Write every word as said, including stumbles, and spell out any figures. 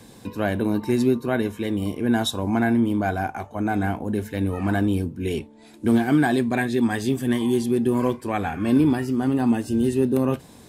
Itura donc clés B trois de fleni e bena soro manani min bala akona na o de fleni o manani e blé donc amna aller brancher machine fena U S B deux trois là mais ni machine maminga machine U S B deux